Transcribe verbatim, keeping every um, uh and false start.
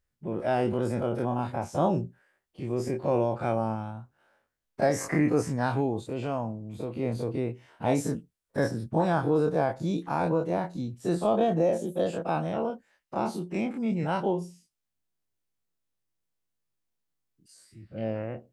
Aí, por exemplo, ela tem uma marcação que você coloca lá, tá escrito assim, arroz, feijão, não sei o que, não sei o que. Aí você põe arroz até aqui, água até aqui. Você só obedece, fecha a panela, passa o tempo, menino, arroz. É.